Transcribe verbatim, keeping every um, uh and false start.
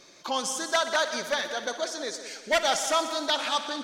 Consider that event. And the question is, what are something that happened